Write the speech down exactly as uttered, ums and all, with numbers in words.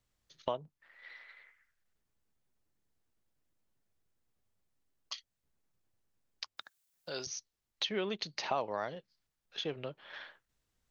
fun. It's too early to tell, right? Actually, I have no.